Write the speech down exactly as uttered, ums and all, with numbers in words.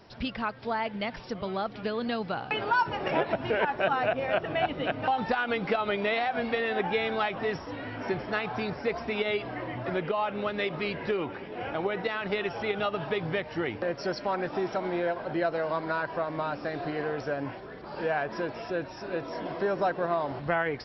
Peacock flag next to beloved Villanova. We love that they have the peacock flag here. It's amazing. Long time in coming. They haven't been in a game like this since nineteen sixty-eight in the Garden when they beat Duke. And we're down here to see another big victory. It's just fun to see some of the, the other alumni from uh, Saint Peter's, and yeah, it's, it's, it's, it's, it feels like we're home. Very excited.